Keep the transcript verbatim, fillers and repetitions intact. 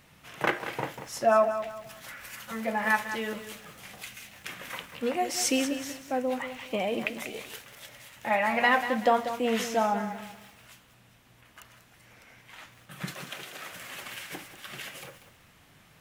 So, I'm gonna have to, can you guys see this, by the way? Yeah, you can see it. Alright, I'm gonna have to dump these, um,